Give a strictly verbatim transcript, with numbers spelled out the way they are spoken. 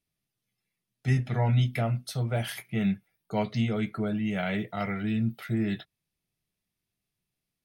Bu bron i gant o fechgyn godi o'u gwelyau ar yr un pryd.